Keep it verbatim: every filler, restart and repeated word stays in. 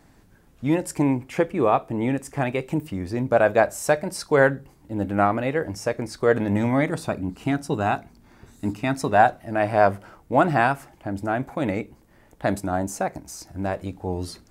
Units can trip you up and units kind of get confusing, but I've got second squared in the denominator and second squared in the numerator, so I can cancel that and cancel that, and I have one half times nine point eight times nine seconds, and that equals